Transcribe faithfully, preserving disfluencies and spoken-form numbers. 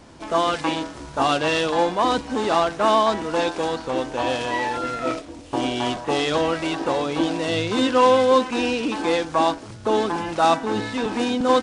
誰誰を待つやらぬれこそで引いて寄り添い音色を聞けば飛んだ不守備の